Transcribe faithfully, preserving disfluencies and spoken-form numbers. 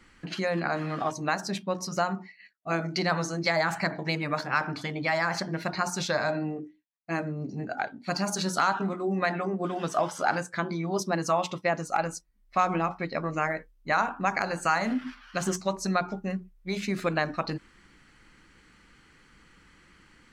mit vielen ähm, aus dem Leistungssport zusammen, ähm, die dann immer sind, ja, ja, ist kein Problem, wir machen Atemtraining. Ja, ja, ich habe eine fantastische, ähm, ähm, ein fantastisches Atemvolumen, mein Lungenvolumen ist auch ist alles grandios, meine Sauerstoffwerte ist alles fabelhaft, wo ich aber sage, ja, mag alles sein, lass uns trotzdem mal gucken, wie viel von deinem Potenzial